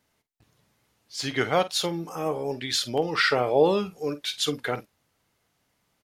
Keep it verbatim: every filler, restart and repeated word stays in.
Sie gehört zum Arrondissement Charolles und zum Kanton